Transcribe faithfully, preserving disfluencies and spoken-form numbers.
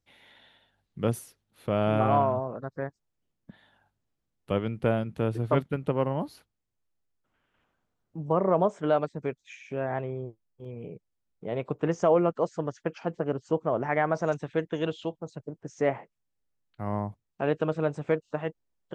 بس ف ما اه آه، انا فاهم. طيب انت انت طب سافرت انت برا مصر؟ بره مصر لا ما سافرتش يعني. يعني كنت لسه اقول لك اصلا ما سافرتش حتى غير السخنه ولا حاجه. يعني مثلا سافرت غير السخنه، سافرت الساحل. اه. هل انت مثلا سافرت حته